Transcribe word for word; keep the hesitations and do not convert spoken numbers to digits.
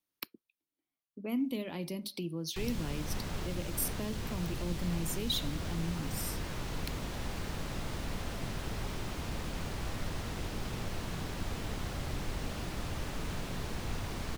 When their identity was realized, they were expelled from the organization en masse.